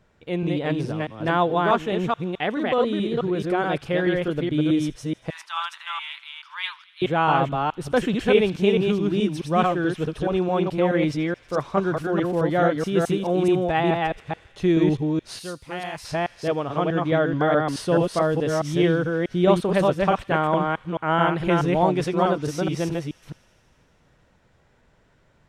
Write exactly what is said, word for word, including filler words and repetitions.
in the end zone. Now, rushing, everybody who is going to carry for the Bees has done a great job, especially Caden King, who leads rushers with twenty-one carries here for one hundred forty-four yards. He is the only back to surpass that one hundred yard mark so far this year. He also has a touchdown on his longest run of the season.